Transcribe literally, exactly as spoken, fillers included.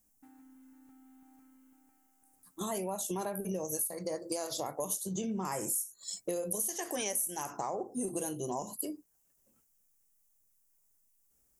Ah, eu acho maravilhosa essa ideia de viajar, gosto demais. Eu- você já conhece Natal, Rio Grande do Norte?